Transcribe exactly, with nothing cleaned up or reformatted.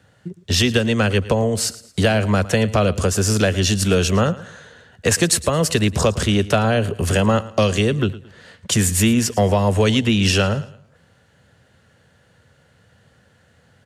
J'ai donné ma réponse hier matin par le processus de la Régie du logement. Est-ce que tu penses qu'il y a des propriétaires vraiment horribles qui se disent « on va envoyer des gens »